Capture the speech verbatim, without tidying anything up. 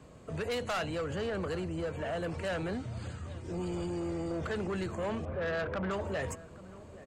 بإيطاليا والجالية المغربية في العالم كامل، وكنقول لكم قبلوا الاتي.